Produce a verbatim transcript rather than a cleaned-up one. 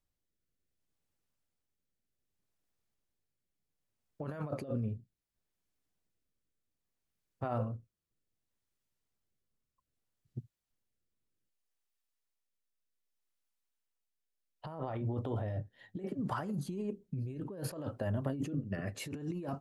उन्हें मतलब नहीं। हाँ। हाँ भाई वो तो है। लेकिन भाई ये मेरे को ऐसा लगता है ना भाई, जो नेचुरली आप